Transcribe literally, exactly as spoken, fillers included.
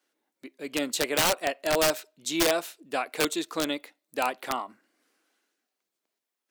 Again, check it out at l f g f dot coaches clinic dot com.